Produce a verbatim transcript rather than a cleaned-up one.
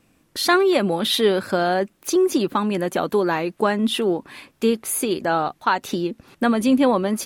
商业模式和经济方面的角度来关注 DeepSeek 的话题。那么今天我们